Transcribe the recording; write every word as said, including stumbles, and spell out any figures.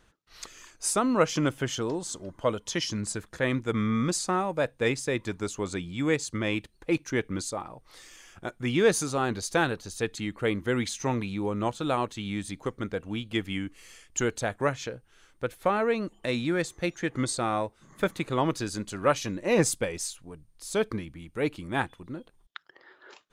Some Russian officials or politicians have claimed the missile that they say did this was a U S-made Patriot missile. Uh, the U S, as I understand it, has said to Ukraine very strongly, you are not allowed to use equipment that we give you to attack Russia. But firing a U S Patriot missile fifty kilometers into Russian airspace would certainly be breaking that, wouldn't it?